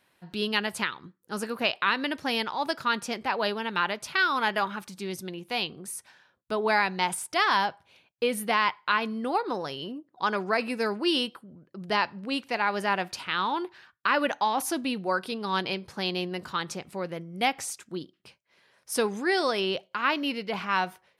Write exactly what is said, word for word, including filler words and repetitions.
being out of town. I was like, okay, I'm going to plan all the content that way when I'm out of town, I don't have to do as many things. But where I messed up is that I normally, on a regular week, that week that I was out of town, I would also be working on and planning the content for the next week. So really, I needed to have